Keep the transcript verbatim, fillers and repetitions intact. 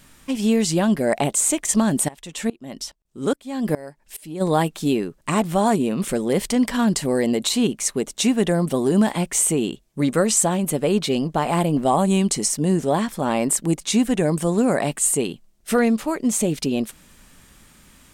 Five years younger at six months after treatment. Look younger, feel like you. Add volume for lift and contour in the cheeks with Juvederm Voluma X C. Reverse signs of aging by adding volume to smooth laugh lines with Juvederm Volure X C. For important safety information,